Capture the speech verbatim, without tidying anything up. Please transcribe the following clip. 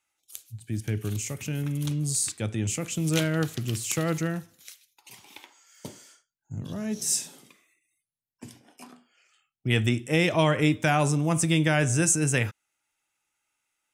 Piece of paper instructions. Got the instructions there for this charger. All right. We have the A R eight thousand. Once again, guys, this is a